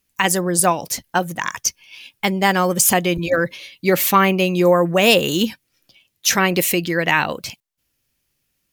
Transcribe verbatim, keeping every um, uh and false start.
as a result of that. And then all of a sudden you're you're finding your way, trying to figure it out.